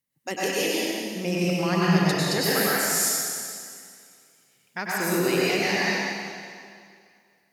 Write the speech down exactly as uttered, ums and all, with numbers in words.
but it made a monumental difference. Absolutely. And